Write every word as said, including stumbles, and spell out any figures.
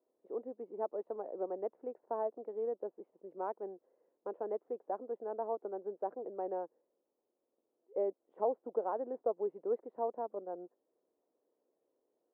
nicht untypisch. Ich habe euch schon mal über mein Netflix-Verhalten geredet, dass ich das nicht mag, wenn manchmal Netflix Sachen durcheinander haut und dann sind Sachen in meiner äh, schaust du gerade Liste, obwohl ich sie durchgeschaut habe und dann